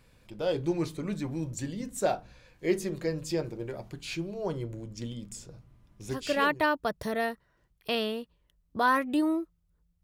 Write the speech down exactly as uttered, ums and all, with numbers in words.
Да, и думаю, что люди будут делиться этим контентом. А почему они будут делиться? Зачем? Thakrata pathar ऐं ॿारडियूं